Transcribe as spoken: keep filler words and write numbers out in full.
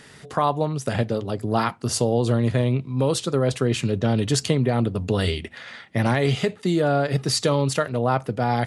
problems that had to like lap the soles or anything. Most of the restoration had done, it just came down to the blade. And I hit the uh, hit the stone starting to lap the back,